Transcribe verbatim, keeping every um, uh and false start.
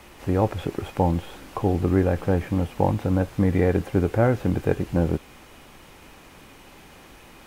the opposite response called the relaxation response, and that's mediated through the parasympathetic nervous